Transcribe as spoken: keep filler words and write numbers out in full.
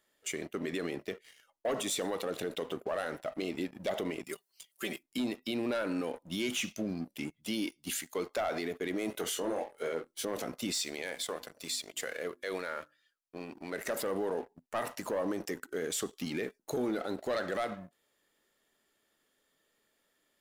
per cento mediamente, oggi siamo tra il trentotto e il quaranta, medi, dato medio. Quindi in, in un anno dieci punti di difficoltà di reperimento sono, eh, sono tantissimi, eh, sono tantissimi, cioè è, è una, un, un mercato del lavoro particolarmente eh, sottile, con ancora gradi